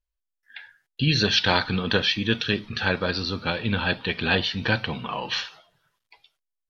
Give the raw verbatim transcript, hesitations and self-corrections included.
Diese starken Unterschiede treten teilweise sogar innerhalb der gleichen Gattung auf.